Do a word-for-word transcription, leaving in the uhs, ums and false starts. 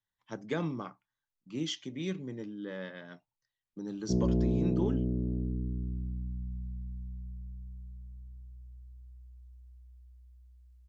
هتجمع جيش كبير من ال من الاسبرطيين دول،